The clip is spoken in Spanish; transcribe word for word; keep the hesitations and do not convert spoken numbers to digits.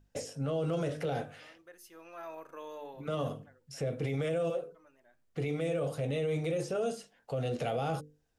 no, no mezclar. No inversión, ahorro, No, o claro, sea, gasto, de primero, otra manera. primero genero ingresos con el trabajo